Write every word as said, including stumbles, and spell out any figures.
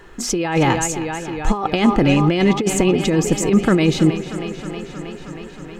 C I S. Paul Anthony manages Saint Joseph's information